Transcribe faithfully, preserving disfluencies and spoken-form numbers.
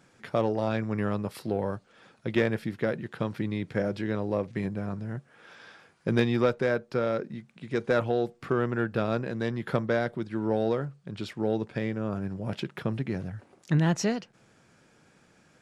cut a line when you're on the floor. Again, if you've got your comfy knee pads, you're going to love being down there. And then you let that, uh, you, you get that whole perimeter done, and then you come back with your roller and just roll the paint on and watch it come together. And that's it.